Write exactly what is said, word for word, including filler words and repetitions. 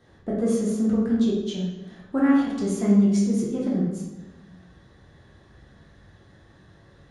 But this is simple conjecture. What I have to say next is evidence.